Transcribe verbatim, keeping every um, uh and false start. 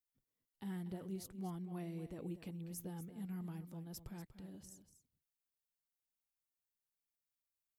and at least one way that we can use them in our mindfulness practice.